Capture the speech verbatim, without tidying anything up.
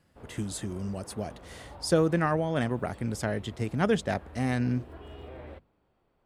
who's who and what's what. So the narwhal and Amber Bracken decided to take another step and